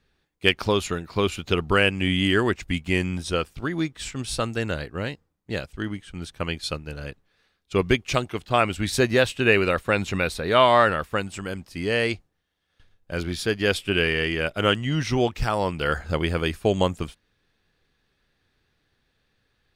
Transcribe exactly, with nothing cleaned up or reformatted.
get closer and closer to the brand new year, which begins uh, three weeks from Sunday night, right? Yeah, three weeks from this coming Sunday night. So a big chunk of time, as we said yesterday with our friends from S A R and our friends from M T A. As we said yesterday, a, uh, an unusual calendar that we have a full month of